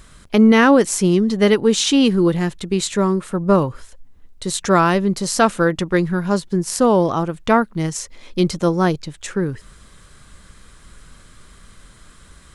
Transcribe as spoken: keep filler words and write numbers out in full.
And now it seemed that it was she who would have to be strong for both, to strive and to suffer to bring her husband's soul out of darkness into the light of truth.